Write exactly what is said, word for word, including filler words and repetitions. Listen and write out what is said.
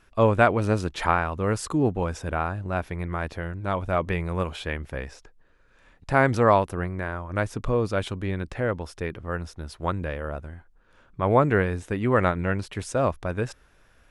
"Oh, that was as a child or a schoolboy," said I, laughing in my turn, not without being a little shamefaced. "Times are altering now, and I suppose I shall be in a terrible state of earnestness one day or other. My wonder is that you are not in earnest yourself by this."